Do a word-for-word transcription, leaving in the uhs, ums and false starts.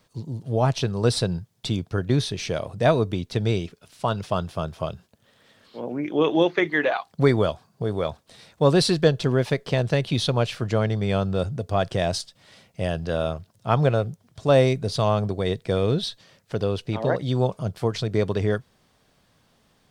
watch and listen to you produce a show. That would be, to me, fun, fun, fun, fun. Well, we, we'll, we'll figure it out. We will. We will. Well, this has been terrific, Ken. Thank you so much for joining me on the, the podcast. And uh, I'm going to play the song The Way It Goes for those people. Right. You won't, unfortunately, be able to hear it.